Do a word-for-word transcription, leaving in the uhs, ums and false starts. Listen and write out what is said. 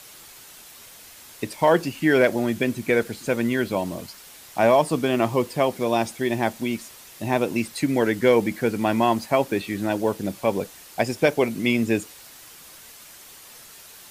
It's hard to hear that when we've been together for seven years almost. I've also been in a hotel for the last three and a half weeks and have at least two more to go because of my mom's health issues and I work in the public. I suspect what it means is